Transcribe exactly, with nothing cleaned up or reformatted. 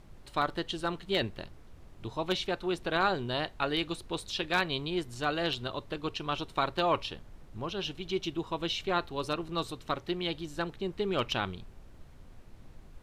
otwarte czy zamknięte. Duchowe światło jest realne, ale jego spostrzeganie nie jest zależne od tego, czy masz otwarte oczy. Możesz widzieć duchowe światło zarówno z otwartymi, jak i z zamkniętymi oczami.